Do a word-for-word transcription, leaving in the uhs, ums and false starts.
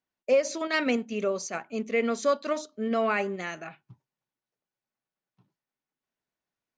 Es una mentirosa. Entre nosotros no hay nada.